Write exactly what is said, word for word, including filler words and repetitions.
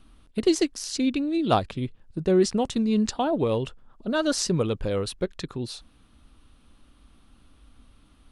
It is exceedingly likely that there is not in the entire world another similar pair of spectacles.